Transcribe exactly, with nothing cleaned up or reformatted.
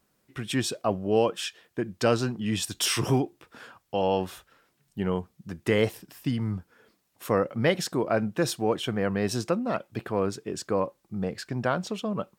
produce a watch that doesn't use the trope of, you know, the death theme for Mexico. And this watch from Hermes has done that because it's got Mexican dancers on it.